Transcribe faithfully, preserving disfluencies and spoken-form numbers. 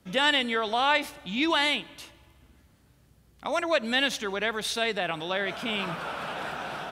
done in your life, you ain't. I wonder what minister would ever say that on the Larry King